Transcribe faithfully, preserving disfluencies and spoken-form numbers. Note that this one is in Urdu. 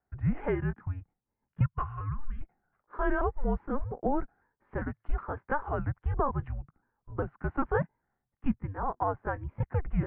مجھے حیرت ہوئی کہ پہاڑوں میں خراب موسم اور سڑک کی خستہ حالت کے باوجود بس کا سفر کتنا آسانی سے کٹ گیا۔